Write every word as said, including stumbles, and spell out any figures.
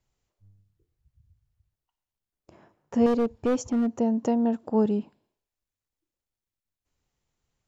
терри песня на тнт меркурий